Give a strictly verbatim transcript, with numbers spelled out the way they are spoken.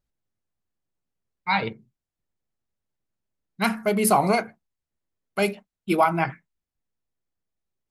ใช่นะไปปีสองด้วยไปกี่วันนะ